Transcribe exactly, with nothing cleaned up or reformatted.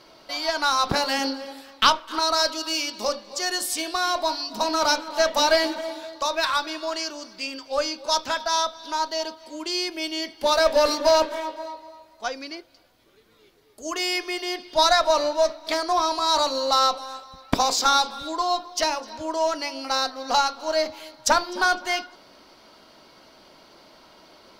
না ফেলেন। আপনারা যদি ধৈর্যের সীমা বন্ধন রাখতে পারেন তবে আমি মনিরউদ্দিন ওই কথাটা আপনাদের কুড়ি মিনিট পরে বলবো। কয় মিনিট? কুড়ি মিনিট পরে বলবো। কেন আমার আল্লাহ ঠসা বুড়ো চা বুড়ো নেংড়া লুলা করে জান্নাতে